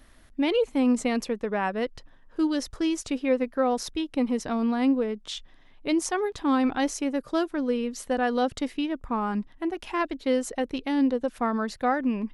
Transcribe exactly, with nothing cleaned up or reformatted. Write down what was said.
"Many things," answered the rabbit, who was pleased to hear the girl speak in his own language. "In summertime I see the clover leaves that I love to feed upon, and the cabbages at the end of the farmer's garden.